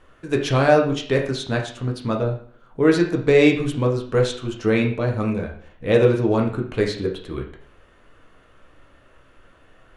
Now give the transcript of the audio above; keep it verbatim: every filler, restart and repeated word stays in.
Is it the child which death has snatched from its mother? Or is it the babe whose mother's breast was drained by hunger, ere the little one could place lips to it?